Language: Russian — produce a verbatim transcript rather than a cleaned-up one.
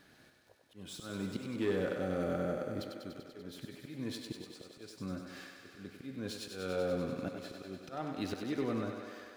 институциональные деньги, используют ликвидность, соответственно, эту ликвидность они создают там, изолированно,